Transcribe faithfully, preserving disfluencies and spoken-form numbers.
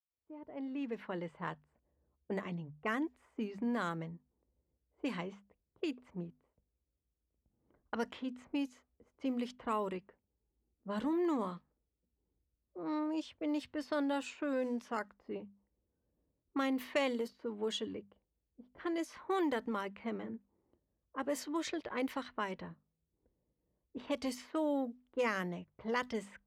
Sie hat ein liebevolles Herz und einen ganz süßen Namen. Sie heißt Kiezmiez. Aber Kiezmiez ist ziemlich traurig. Warum nur? Ich bin nicht besonders schön, sagt sie. Mein Fell ist so wuschelig. Ich kann es hundertmal kämmen, aber es wuschelt einfach weiter. Ich hätte so gerne glattes,